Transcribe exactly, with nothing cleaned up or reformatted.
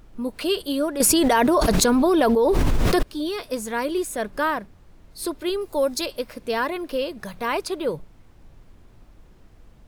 मूंखे इहो ॾिसी ॾाढो अचंभो लॻो त कीअं इज़राइली सरकार सुप्रीम कोर्ट जे इख़्तियारनि खे घटाए छॾियो।